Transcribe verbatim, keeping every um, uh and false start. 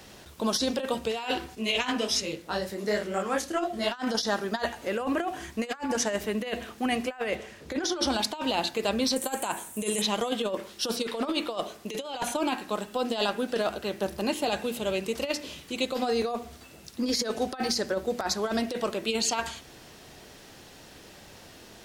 Como siempre, Cospedal negándose a defender lo nuestro, negándose a arrimar el hombro, negándose a defender un enclave que no solo son las tablas, que también se trata del desarrollo socioeconómico de toda la zona que corresponde al acuífero, que pertenece al acuífero veintitrés y que, como digo, ni se ocupa ni se preocupa, seguramente porque piensa